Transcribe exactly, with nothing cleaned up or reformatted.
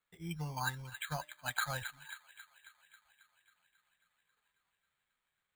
The Eagle Line was dropped by Chrysler.